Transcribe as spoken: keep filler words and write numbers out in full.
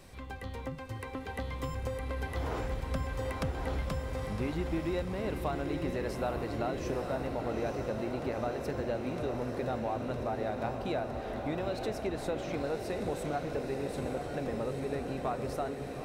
जी G P D M में इरफान अली की ज़ेर सदारत इजलास शुरका ने माहौलियाती तब्दीली के हवाले से तजावीज़ और मुमकिना मुआवनत बारे आगाह किया। यूनिवर्सिटीज़ की रिसर्च की मदद से मौसमियाती तब्दीली से निपटने में मदद मिलेगी। पाकिस्तान